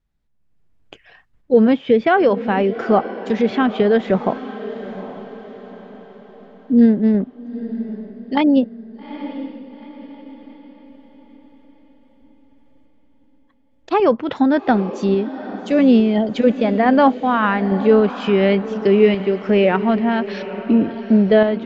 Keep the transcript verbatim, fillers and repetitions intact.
我们学校有法语课，就是上学的时候。嗯嗯，那你它有不同的等级，就是你就是简单的话，你就学几个月你就可以，然后它语你的